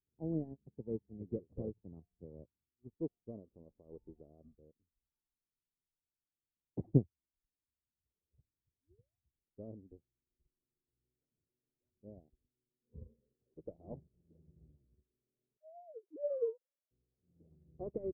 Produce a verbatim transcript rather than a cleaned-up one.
only activates when you get close enough to it. You can still stun it from afar, which is odd, but... Stunned. Yeah. What the hell? Okay,